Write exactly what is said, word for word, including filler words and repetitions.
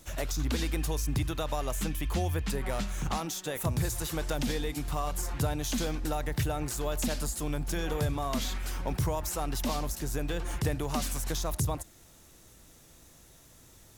Action, die billigen Tussen, die du da ballerst, sind wie Covid, Digga. Ansteckend, verpiss dich mit deinen billigen Parts. Deine Stimmlage klang so, als hättest du nen Dildo im Arsch. Und Props an dich, Bahnhofsgesindel, denn du hast es geschafft, zwanzig